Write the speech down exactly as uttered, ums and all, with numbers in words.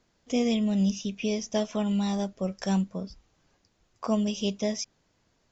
Gran parte del municipio está formada por campos, con vegetación.